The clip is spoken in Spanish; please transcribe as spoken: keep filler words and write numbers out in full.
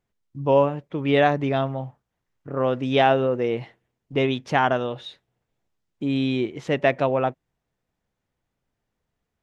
vos estuvieras, digamos, rodeado de, de bichardos y se te acabó la...